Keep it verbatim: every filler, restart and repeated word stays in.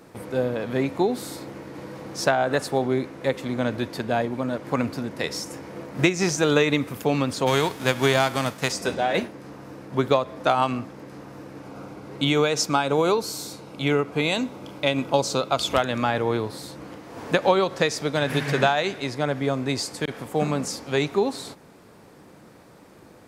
The vehicles. So that's what we're actually going to do today. We're going to put them to the test. This is the leading performance oil that we are going to test today. We got um, U S made oils, European, and also Australian made oils. The oil test we're going to do today is going to be on these two performance vehicles.